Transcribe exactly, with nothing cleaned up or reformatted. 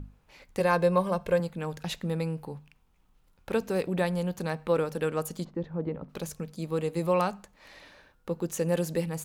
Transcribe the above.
která by mohla proniknout až k miminku. Proto je údajně nutné porod do dvacet čtyři hodin od prasknutí vody vyvolat, pokud se nerozběhne